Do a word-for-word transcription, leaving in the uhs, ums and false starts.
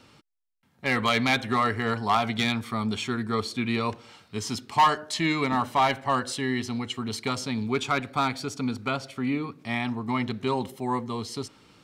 Hey everybody, Matt DeGroyer here, live again from the Sure to Grow studio. This is part two in our five-part series in which we're discussing which hydroponic system is best for you, and we're going to build four of those systems.